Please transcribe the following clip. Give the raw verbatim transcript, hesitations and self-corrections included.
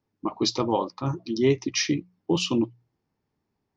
Ma questa volta gli etici o sono